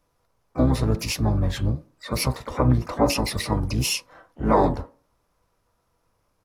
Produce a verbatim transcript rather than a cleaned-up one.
onze lotissement Mejlon, soixante-trois mille trois cent soixante-dix Landes